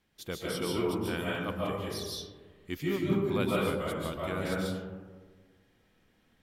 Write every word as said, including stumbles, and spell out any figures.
episodes and updates. If you have been blessed by this podcast,